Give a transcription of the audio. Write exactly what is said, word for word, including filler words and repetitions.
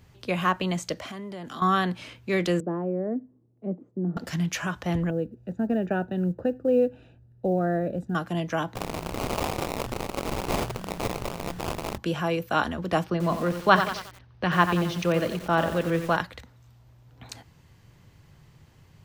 your happiness dependent on your desire, it's not going to drop in really, it's not going to drop in quickly, or it's not going to drop be how you thought, and it definitely won't reflect the happiness, joy that you thought it would reflect.